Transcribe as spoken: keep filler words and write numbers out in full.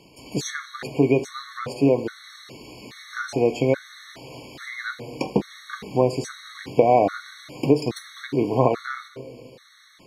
forget of searching it. Why is this bad? This one's really wrong.